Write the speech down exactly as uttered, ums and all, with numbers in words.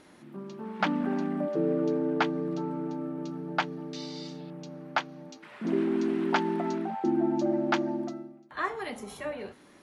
I wanted to show you